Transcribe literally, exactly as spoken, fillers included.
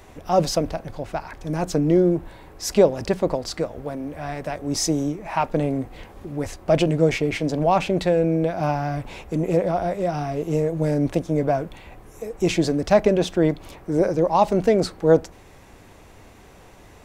of some technical fact. And that's a new skill, a difficult skill, when uh, that we see happening with budget negotiations in Washington, uh, in, in, uh, uh, in, when thinking about issues in the tech industry. There are often things where